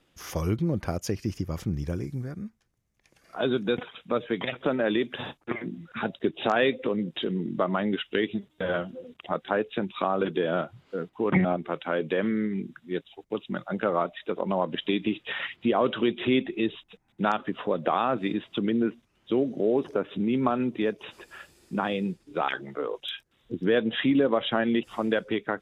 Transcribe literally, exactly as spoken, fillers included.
folgen und tatsächlich die Waffen niederlegen werden? Also das, was wir gestern erlebt haben, hat gezeigt und ähm, bei meinen Gesprächen der Parteizentrale der äh, kurdennahen Partei D E M, jetzt vor kurzem in Ankara hat sich das auch nochmal bestätigt, die Autorität ist nach wie vor da. Sie ist zumindest so groß, dass niemand jetzt Nein sagen wird. Es werden viele wahrscheinlich von der P K